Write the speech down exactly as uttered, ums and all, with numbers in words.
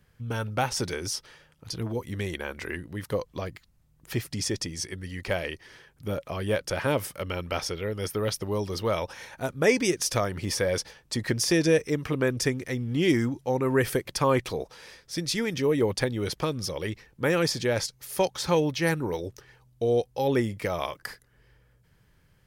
Manbassadors? I don't know what you mean, Andrew. We've got like fifty cities in the U K that are yet to have a Manbassador, and there's the rest of the world as well. Uh, maybe it's time, he says, to consider implementing a new honorific title. Since you enjoy your tenuous puns, Ollie, may I suggest Foxhole General or Oligarch?